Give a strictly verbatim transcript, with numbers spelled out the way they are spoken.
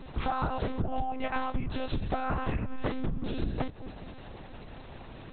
California, I'll be just fine.